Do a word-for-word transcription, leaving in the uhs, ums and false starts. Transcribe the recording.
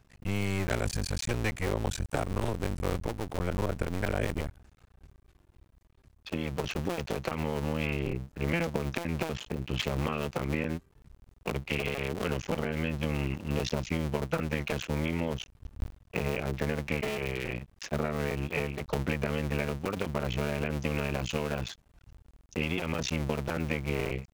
y da la sensación de que vamos a estar, ¿no?, dentro de poco con la nueva terminal aérea. Sí, por supuesto, estamos muy, primero contentos, entusiasmados también, porque, bueno, fue realmente un, un desafío importante que asumimos eh, al tener que cerrar el, el, completamente el aeropuerto para llevar adelante una de las obras, te diría, más importante que,